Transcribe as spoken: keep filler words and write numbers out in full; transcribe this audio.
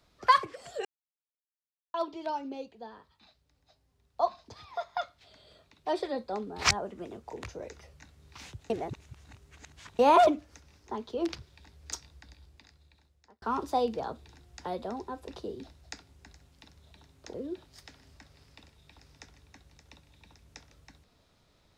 How did I make that? Oh, I should have done that. That would have been a cool trick. Amen. Yeah, thank you. I can't save you. I don't have the key. Blue.